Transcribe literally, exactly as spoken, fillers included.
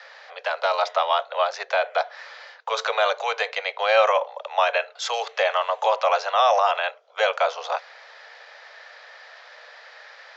mitään tällaista, vaan, vaan sitä, että koska meillä kuitenkin niin kuin euromaiden suhteen on, on kohtalaisen alhainen velkaisuusaste,